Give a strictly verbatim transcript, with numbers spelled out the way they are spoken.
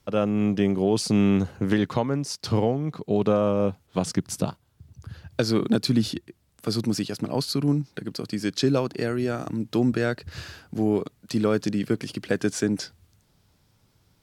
Dann den großen Willkommenstrunk oder was gibt's da? Also natürlich versucht man sich erstmal auszuruhen. Da gibt es auch diese Chill-Out-Area am Domberg, wo die Leute, die wirklich geplättet sind,